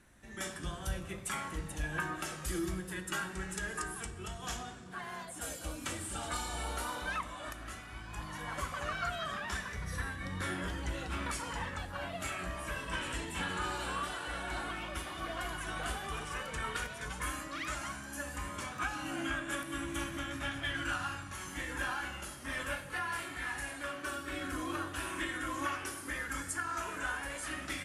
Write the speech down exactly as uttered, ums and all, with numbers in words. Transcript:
เมื่อคอยคิดถึงเธอดูเธอทางว่าเธอจะสุดร้อนแต่เธอต้องไม่สอนฉันเอง